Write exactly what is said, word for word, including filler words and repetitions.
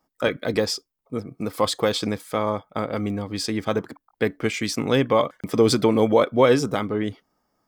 I, I guess the, the first question, if uh, I mean, obviously you've had a big push recently, but for those that don't know, what what is a Damboree?